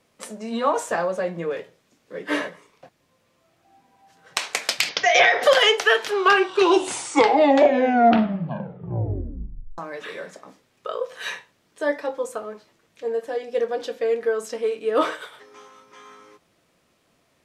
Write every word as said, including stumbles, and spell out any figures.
You know how sad was I knew it right there. The airplanes, that's Michael's song! Song is it your song? Both. It's our couple song. And that's how you get a bunch of fangirls to hate you.